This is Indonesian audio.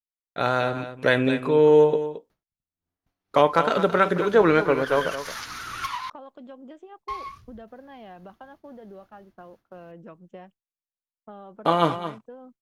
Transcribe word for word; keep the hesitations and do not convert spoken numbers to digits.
Mmm, planningku kalau Kakak udah pernah ke Jogja belum ya kalau nggak tahu, Kak? Kalau ke Jogja sih aku udah pernah ya, bahkan aku udah dua kali tahu ke Jogja. Eee, pertama Oh. itu